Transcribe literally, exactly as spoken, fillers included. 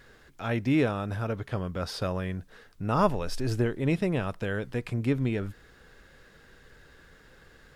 idea on how to become a best-selling novelist. Is there anything out there that can give me a